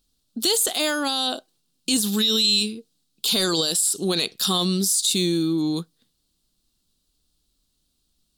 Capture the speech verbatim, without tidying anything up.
this era is really careless when it comes to